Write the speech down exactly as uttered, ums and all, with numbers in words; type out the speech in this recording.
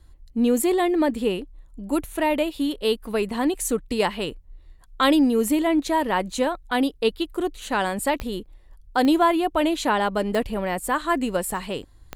न्यूझीलंडमध्ये, good Friday ही एक वैधानिक सुट्टी आहे आणि न्यूझीलंडच्या राज्य आणि एकीकृत शाळांसाठी अनिवार्यपणे शाळा बंद ठेवण्याचा हा दिवस आहे.